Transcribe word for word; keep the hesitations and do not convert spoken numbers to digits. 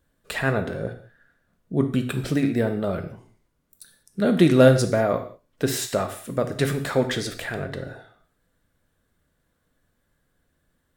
Canada would be completely unknown. Nobody learns about this stuff, about the different cultures of Canada.